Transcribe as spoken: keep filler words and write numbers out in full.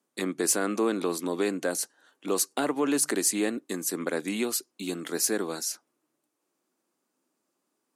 Empezando en los noventas, los árboles crecían en sembradíos y en reservas.